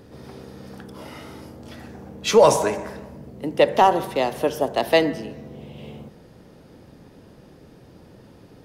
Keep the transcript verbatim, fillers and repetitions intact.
شو قصدك؟ انت بتعرف يا فرزة افندي